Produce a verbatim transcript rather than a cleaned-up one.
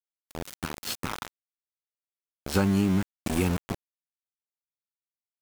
Za ním jen